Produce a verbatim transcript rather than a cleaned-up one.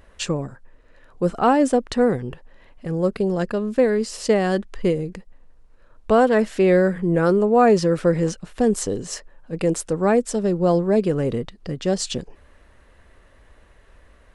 shore, with eyes upturned, and looking like a very sad pig, but I fear none the wiser for his offenses against the rights of a well-regulated digestion.